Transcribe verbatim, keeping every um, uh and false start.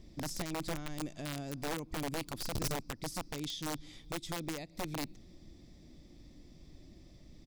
At the same time, uh, the European Week of Citizen Participation, which will be actively